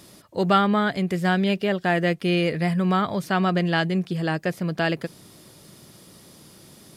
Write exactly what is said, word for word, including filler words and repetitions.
Obama इंतज़ामिया के al Qaeda के रहनुमा ओसामा बिन लादेन की हलाकत से मुतालिक